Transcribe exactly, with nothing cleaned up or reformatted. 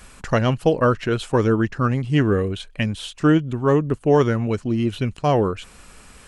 triumphal arches for their returning heroes, and strewed the road before them with leaves and flowers.